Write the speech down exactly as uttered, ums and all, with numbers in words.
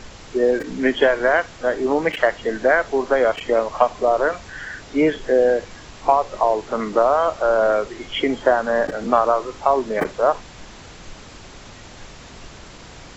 e, mücərrəd və ümumi şəkildə burada yaşayan xalqların bir e, ad altında e, kimsəni narazı salmayacaq